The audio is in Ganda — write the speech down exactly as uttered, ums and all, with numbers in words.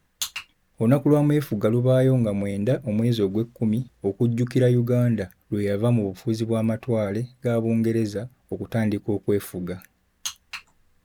Olunaku lwa mwefuga lubaayo nga mwenda omwezi ogw'ekkumi okujjukira Uganda lwe yava mu bufuzi bw'amatwale ga Bungereza okutandika okwefuga.